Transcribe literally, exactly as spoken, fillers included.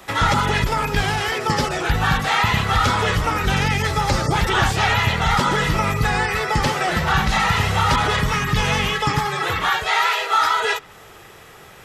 With my name on it. With my name on it. With my name on it. What can you say? With my name on it. With my name on it. With my name on it. With my name on it.